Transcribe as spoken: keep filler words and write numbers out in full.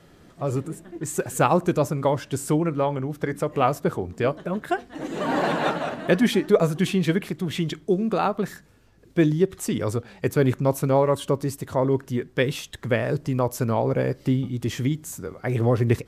Also das ist selten, dass ein Gast so einen langen Auftrittsapplaus bekommt. Ja? Danke. Ja, du, du, also du scheinst wirklich, du scheinst unglaublich beliebt zu sein. Also jetzt, wenn ich die Nationalratsstatistik anschaue, die bestgewählte Nationalrätin in der Schweiz, eigentlich wahrscheinlich